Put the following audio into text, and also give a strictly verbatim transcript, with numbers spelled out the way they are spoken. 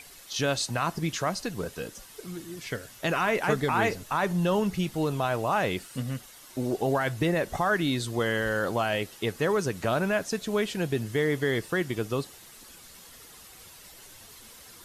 just not to be trusted with it. Sure. And I, For I, good I, reason. I've known people in my life mm-hmm. w- where I've been at parties where, like, if there was a gun in that situation, I've been very, very afraid because those